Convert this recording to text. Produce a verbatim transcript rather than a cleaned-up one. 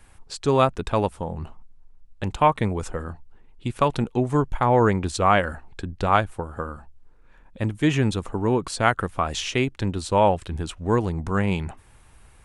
still at the telephone, and talking with her, he felt an overpowering desire to die for her, and visions of heroic sacrifice shaped and dissolved in his whirling brain.